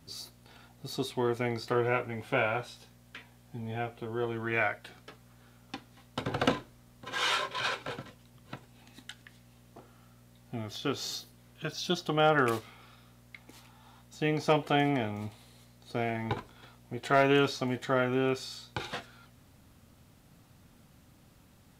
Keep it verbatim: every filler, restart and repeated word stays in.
This is where things start happening fast, and you have to really react. And it's just it's just a matter of seeing something and saying, let me try this, let me try this.